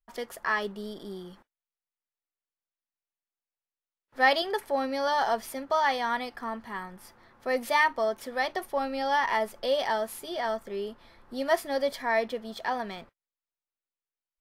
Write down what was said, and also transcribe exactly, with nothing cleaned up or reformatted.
suffix I D E. Writing the formula of simple ionic compounds. For example, to write the formula as A L C L three, you must know the charge of each element.